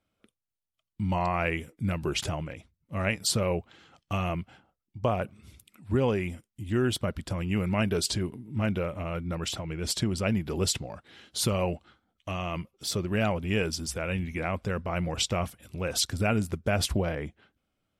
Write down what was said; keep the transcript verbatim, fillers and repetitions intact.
my numbers tell me. All right. So, um, but really yours might be telling you, and mine does too. Mine uh, numbers tell me this too, is I need to list more. So, um, so the reality is, is that I need to get out there, buy more stuff and list, because that is the best way